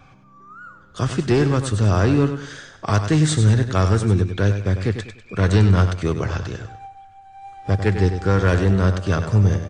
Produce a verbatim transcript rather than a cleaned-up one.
काफी देर बाद सुधा आई और आते ही सुनहरे कागज में लिपटा एक पैकेट राजेंद्र नाथ की ओर बढ़ा दिया। पैकेट देखकर राजेंद्र नाथ की आंखों में